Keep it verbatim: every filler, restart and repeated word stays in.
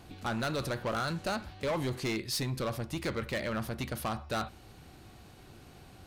andando a tre quaranta. È ovvio che sento la fatica perché è una fatica fatta